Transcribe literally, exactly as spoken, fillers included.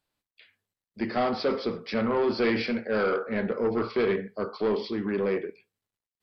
The concepts of generalization error and overfitting are closely related.